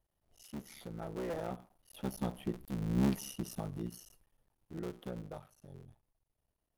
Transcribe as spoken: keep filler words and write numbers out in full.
six chemin Weher, soixante-huit mille six cent dix Lautenbachzell